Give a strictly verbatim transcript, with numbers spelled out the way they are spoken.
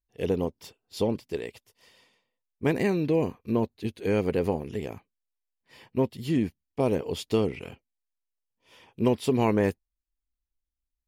eller något sånt direkt. Men ändå något utöver det vanliga. Något djupare och större. Något som har med